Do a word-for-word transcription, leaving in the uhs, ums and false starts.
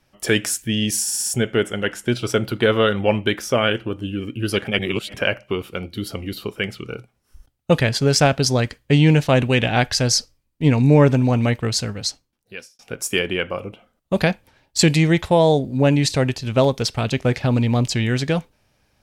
takes these snippets and like stitches them together in one big site where the user can actually interact with and do some useful things with it. Okay, so this app is like a unified way to access, you know, more than one microservice. Yes, that's the idea about it. Okay. So do you recall when you started to develop this project, like how many months or years ago?